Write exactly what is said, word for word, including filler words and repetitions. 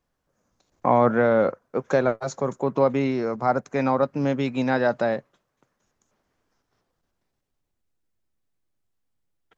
और अ, कैलाश खेर को तो अभी भारत के नवरत्न में भी गिना जाता है।